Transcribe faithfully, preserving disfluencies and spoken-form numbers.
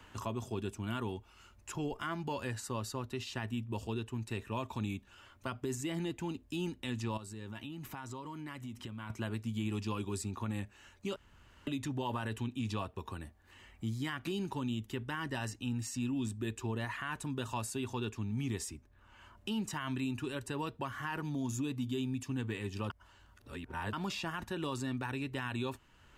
انتخاب خودتونه رو توأم با احساسات شدید با خودتون تکرار کنید و به ذهنتون این اجازه و این فضا رو ندید که مطلب دیگه ای رو جایگزین کنه یا تو باورتون ایجاد بکنه. یقین کنید که بعد از این سی روز به طور حتم به خواسته خودتون میرسید. این تمرین تو ارتباط با هر موضوع دیگه ای میتونه به اجرا، اما شرط لازم برای دریافت